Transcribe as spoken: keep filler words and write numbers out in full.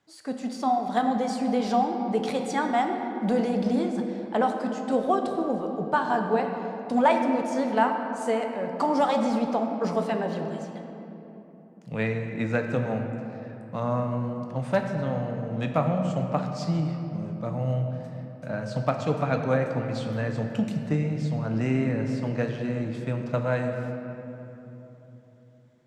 Est-ce que tu te sens vraiment déçu des gens, des chrétiens même, de l'Église, alors que tu te retrouves au Paraguay? Ton leitmotiv là, c'est euh, quand j'aurai dix-huit ans, je refais ma vie au Brésil. Oui, exactement. Euh, en fait, non, mes parents sont partis. Mes parents euh, sont partis au Paraguay comme missionnaires. Ils ont tout quitté, ils sont allés euh, s'engager, ils font un travail